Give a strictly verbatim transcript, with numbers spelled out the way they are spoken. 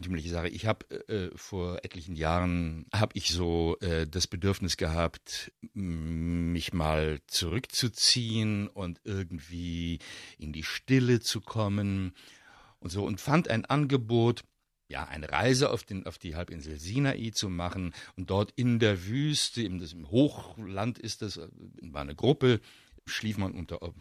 Sache. Ich habe äh, vor etlichen Jahren habe ich so äh, das Bedürfnis gehabt, mich mal zurückzuziehen und irgendwie in die Stille zu kommen und so und fand ein Angebot, ja, eine Reise auf, den, auf die Halbinsel Sinai zu machen und dort in der Wüste, im, das, im Hochland ist das, war eine Gruppe, schlief man unter